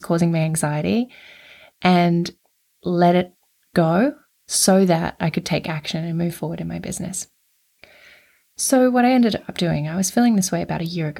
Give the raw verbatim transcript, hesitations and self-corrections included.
causing me anxiety and let it go so that I could take action and move forward in my business. So what I ended up doing, I was feeling this way about a year ago.